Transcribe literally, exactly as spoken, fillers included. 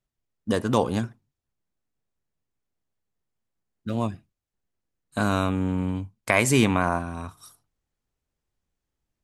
Để tớ đổi nhá. Đúng rồi. Ờm, cái gì mà